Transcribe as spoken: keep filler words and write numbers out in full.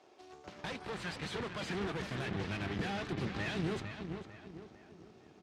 Hay cosas que solo pasan una vez al año, la Navidad, tu cumpleaños.